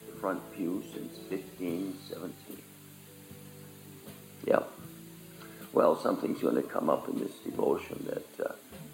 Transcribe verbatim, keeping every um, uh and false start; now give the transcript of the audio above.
the front pew since fifteen seventeen. Yep. Well, something's going to come up in this devotion that uh,